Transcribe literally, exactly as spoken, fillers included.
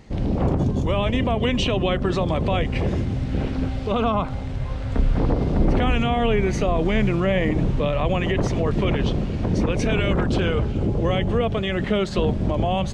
Well, I need my windshield wipers on my bike, but uh, it's kind of gnarly, this uh, wind and rain, but I want to get some more footage. So let's head over to where I grew up on the Intercoastal. My mom's